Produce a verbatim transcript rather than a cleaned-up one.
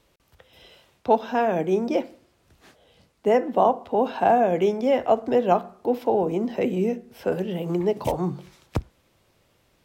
På Herlinge. Det var på Herlinge at vi rakk å få inn høyet før regnet kom.